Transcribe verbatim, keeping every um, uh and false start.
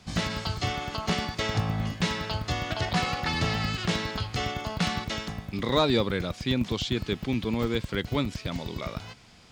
Radio Abrera ciento siete punto nueve, frecuencia modulada.